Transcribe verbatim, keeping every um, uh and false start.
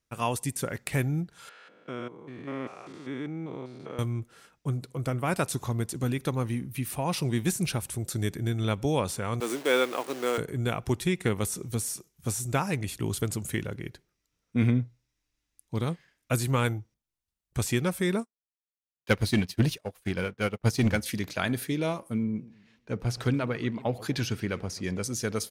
heraus, die zu erkennen äh, ähm, und, und dann weiterzukommen. Jetzt überleg doch mal, wie, wie Forschung, wie Wissenschaft funktioniert in den Labors. Ja? Und da sind wir ja dann auch in der, in der Apotheke. Was, was, was ist denn da eigentlich los, wenn es um Fehler geht? Mhm. Oder? Also ich meine, passieren da Fehler? Da passieren natürlich auch Fehler. Da, da passieren ganz viele kleine Fehler und da können aber eben auch kritische Fehler passieren. Das ist ja das,